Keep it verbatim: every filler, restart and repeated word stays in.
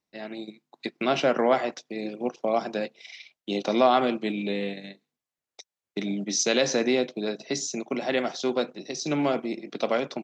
يعني اتناشر واحد في غرفة واحدة يطلعوا عمل بال بال- بالسلاسة ديت، وتحس إن كل حاجة محسوبة، تحس إن هم ب- بطبيعتهم